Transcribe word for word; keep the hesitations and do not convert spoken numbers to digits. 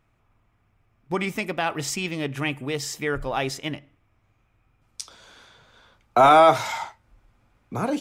What do you think about receiving a drink with spherical ice in it? Uh, not a